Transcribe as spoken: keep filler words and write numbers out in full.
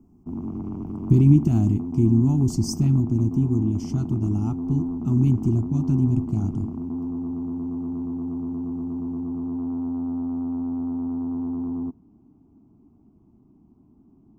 per evitare che il nuovo sistema operativo rilasciato dalla Apple aumenti la quota di mercato.